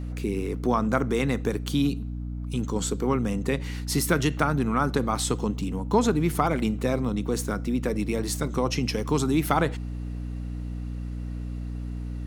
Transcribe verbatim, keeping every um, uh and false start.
che può andare bene per chi inconsapevolmente si sta gettando in un alto e basso continuo. Cosa devi fare all'interno di questa attività di real estate coaching? Cioè, cosa devi fare